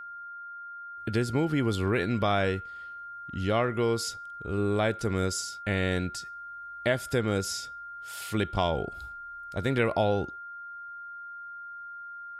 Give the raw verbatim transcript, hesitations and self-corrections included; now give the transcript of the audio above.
This movie was written by Yorgos Lanthimos and Efthymios Flippou. I think they're all